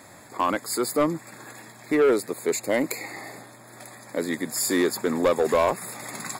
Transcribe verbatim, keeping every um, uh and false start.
hydroponic system. Here is the fish tank. As you can see, it's been leveled off.